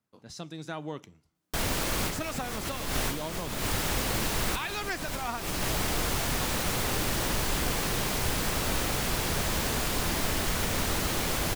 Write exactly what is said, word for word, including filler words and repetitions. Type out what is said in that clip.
that something's not working. Eso lo sabemos todos. We all know that. Algo no está trabajando.